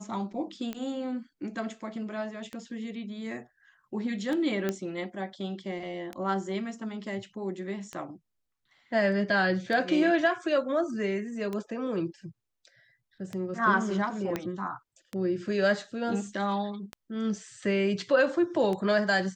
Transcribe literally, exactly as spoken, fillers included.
um pouquinho. Então, tipo, aqui no Brasil, acho que eu sugeriria o Rio de Janeiro, assim, né? Pra quem quer lazer, mas também quer, tipo, diversão. É verdade. Pior que Rio E... eu já fui algumas vezes e eu gostei muito. Tipo assim, gostei Ah, você já muito foi, mesmo. tá. Fui, fui, eu acho que fui umas, Então, não sei. Tipo, eu fui pouco, na verdade,